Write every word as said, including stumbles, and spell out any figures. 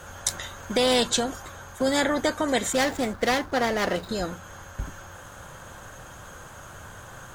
De hecho, fue una ruta comercial central para la región.